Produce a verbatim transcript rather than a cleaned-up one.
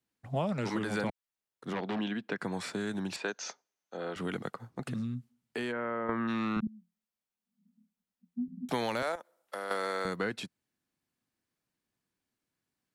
Ouais, on a joué longtemps. Genre deux mille huit, t'as commencé, deux mille sept, à jouer là-bas, quoi. Ok. Mm-hmm. Et euh, à ce moment-là, euh, bah ouais, tu